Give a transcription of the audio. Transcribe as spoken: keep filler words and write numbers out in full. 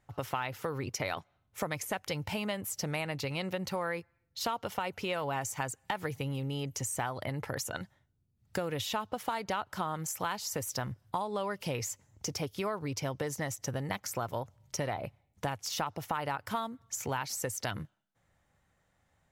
Shopify for retail. From accepting payments to managing inventory, Shopify P O S has everything you need to sell in person. Go to shopify.com slash system, all lowercase, to take your retail business to the next level today. That's shopify.com slash system.